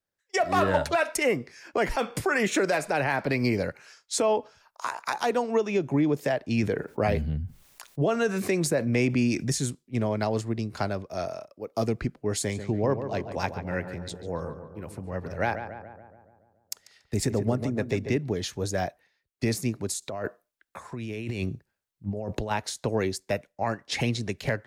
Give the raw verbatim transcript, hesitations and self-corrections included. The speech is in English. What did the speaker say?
Yeah, bottle yeah. clad thing. Like, I'm pretty sure that's not happening either. So I, I don't really agree with that either, right? Mm-hmm. One of the things that maybe this is, you know, and I was reading kind of uh, what other people were saying, saying who were like, like Black, Black Americans, Americans or, you know, from wherever they're at. They said they the one thing that they did wish was that Disney would start creating more Black stories that aren't changing the character